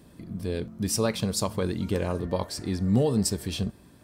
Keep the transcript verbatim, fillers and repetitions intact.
The, the selection of software that you get out of the box is more than sufficient.